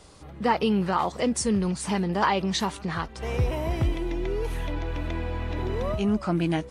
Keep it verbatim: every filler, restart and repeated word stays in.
da Ingwer auch entzündungshemmende Eigenschaften hat. In Kombination